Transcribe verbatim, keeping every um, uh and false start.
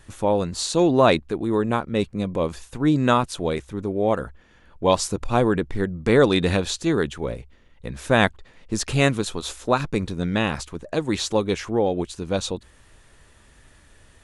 fallen so light that we were not making above three knots' way through the water, whilst the pirate appeared barely to have steerage way. In fact, his canvas was flapping to the mast with every sluggish roll which the vessel